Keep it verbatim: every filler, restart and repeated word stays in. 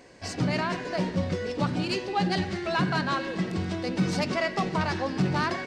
Esperarte, mi guajirito en el platanal, tengo un secreto para contar.